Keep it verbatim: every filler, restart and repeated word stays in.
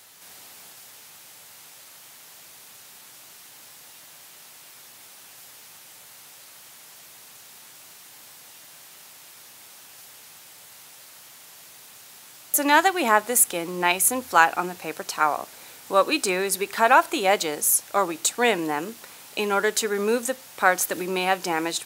So now that we have the skin nice and flat on the paper towel, what we do is we cut off the edges, or we trim them, in order to remove the parts that we may have damaged